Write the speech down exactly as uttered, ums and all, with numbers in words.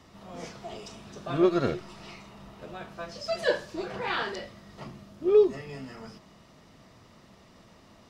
Look at it. She puts a foot around it. Woo.